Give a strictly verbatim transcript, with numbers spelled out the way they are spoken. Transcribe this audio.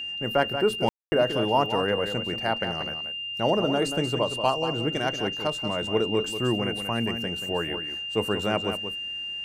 And in fact, at this point, we could actually launch Aria by simply tapping on it. Now, one of the nice things about Spotlight is we can actually customize what it looks through when it's finding things for you. So, for example, if